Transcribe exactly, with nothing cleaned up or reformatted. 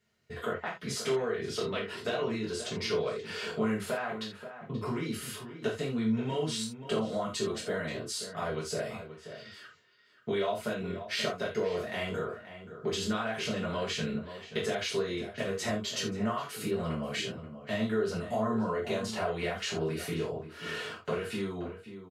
or happy stories, and like that'll lead us to joy. When in fact, grief, the thing we most don't want to experience, I would say. We often shut that door with anger, which is not actually an emotion. It's actually an attempt to not feel an emotion. Anger is an armor against how we actually feel. But if you